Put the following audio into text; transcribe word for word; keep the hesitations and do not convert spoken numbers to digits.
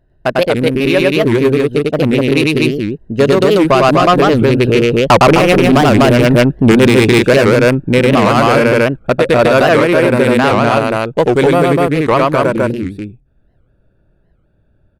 ਅਤੇ ਅਸਟ੍ਰੇਲੀਆ ਦੇ ਵਿੱਚ ਕੈਨੇਡੀ ਸੀ ਜਦੋਂ ਕਿ ਫਾਰਮਾ ਦੇ ਵਿਖੇ ਆਪਣੀਆਂ ਬਿਮਾਰੀਆਂ ਨੂੰ ਨਿਰੇਖ ਕਰਨ ਨਿਰਮਾਣ ਕਰਨ ਅਤੇ ਅਦਾਕਾਰੀ ਕਰਨ ਦੇ ਨਾਲ ਨਾਲ ਉਹ ਫਿਲਮਾਂ ਵਿੱਚ ਵੀ ਕੰਮ ਕਰਦੀ ਸੀ।